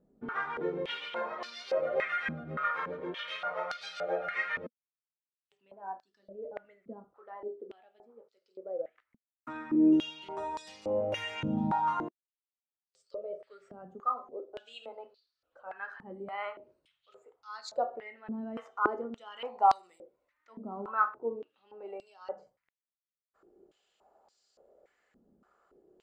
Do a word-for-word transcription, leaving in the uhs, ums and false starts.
मेरा आर्टिकल है। अब मिलते हैं आपको डायरेक्ट बारह बजे। जब तक के लिए बाय बाय। तो मैं स्कूल से आ चुका हूँ और अभी मैंने खाना खा लिया है और फिर आज का प्लान बना गाइस। आज हम जा रहे हैं गांव में, तो गांव में आपको हम मिलेंगे आज।